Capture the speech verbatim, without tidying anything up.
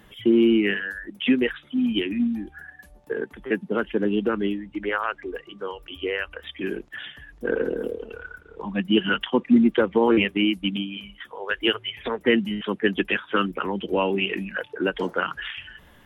C'est, euh, Dieu merci, il y a eu, euh, peut-être grâce à l'agrément, mais il y a eu des miracles énormes hier parce que, euh, on va dire, trente minutes avant, il y avait des, on va dire, des centaines, des centaines de personnes dans l'endroit où il y a eu l'attentat.